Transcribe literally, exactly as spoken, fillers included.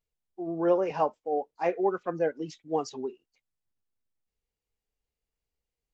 really helpful. I order from there at least once a week.